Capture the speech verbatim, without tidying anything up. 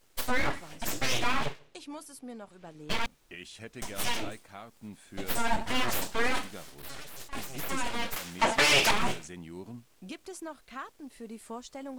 Weiß ich. Ich muss es mir noch überlegen. Ich hätte gern drei Karten für Figaros. Gibt es eine Armee für Senioren? Gibt es noch Karten für die Vorstellung